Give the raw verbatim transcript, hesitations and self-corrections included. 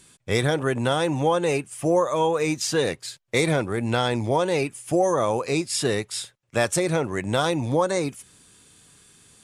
eight hundred, nine one eight, four oh eight six. eight hundred, nine one eight, four oh eight six. That's eight hundred, nine one eight, four oh eight six.